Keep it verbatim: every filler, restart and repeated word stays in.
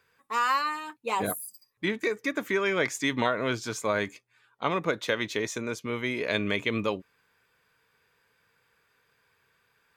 Ah, yes. Yeah. You get, get the feeling like Steve Martin was just like, I'm going to put Chevy Chase in this movie and make him the